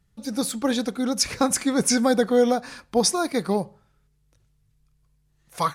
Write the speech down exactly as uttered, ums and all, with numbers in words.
Je to super, že takovýhle cikánský věci mají takovýhle poslech, jako fakt